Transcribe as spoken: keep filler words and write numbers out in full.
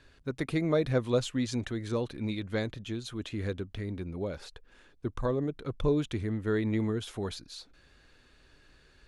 That the king might have less reason to exult in the advantages which he had obtained in the west, the Parliament opposed to him very numerous forces.